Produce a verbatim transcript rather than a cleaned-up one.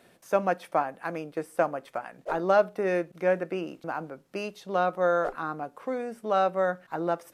So much fun. I mean, just so much fun. I love to go to the beach. I'm a beach lover. I'm a cruise lover. I love